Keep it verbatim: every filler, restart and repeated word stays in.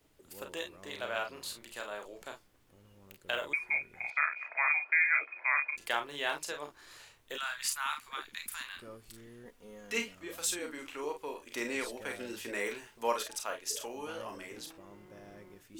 For den del af verden, som vi kalder Europa, er der de gamle jerntæpper, eller er vi snart på vej væk fra hinanden? Det vi forsøger at blive klogere på i denne Europa-akademiet finale, hvor der skal trækkes tråde og males